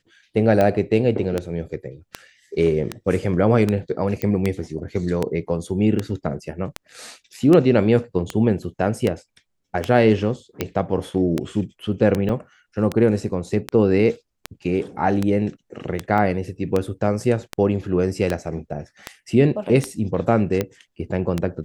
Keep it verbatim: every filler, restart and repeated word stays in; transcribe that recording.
tenga la edad que tenga y tenga los amigos que tenga. Eh, por ejemplo, vamos a ir un a un ejemplo muy específico, por ejemplo, eh, consumir sustancias, ¿no? Si uno tiene amigos que consumen sustancias, allá ellos, está por su, su, su término, yo no creo en ese concepto de que alguien recae en ese tipo de sustancias por influencia de las amistades. Si bien es Correcto. importante que está en contacto